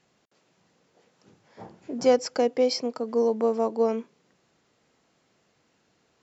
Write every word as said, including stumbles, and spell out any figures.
детская песенка голубой вагон